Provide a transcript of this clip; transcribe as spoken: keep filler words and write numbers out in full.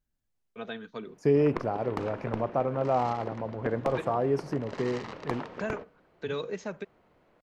Para Time in Hollywood. Sí, claro, ¿verdad? Que no mataron a la, a la mujer Pe- embarazada y eso, sino que él, Claro, pero esa peli